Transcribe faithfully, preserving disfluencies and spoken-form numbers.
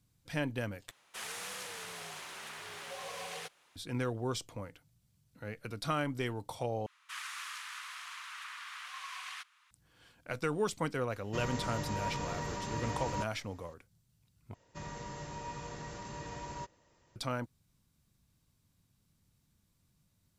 pandemic in their worst point, right? At the time, they were called, at their worst point, they were like eleven times the national average. They're going to call the National Guard. At the time,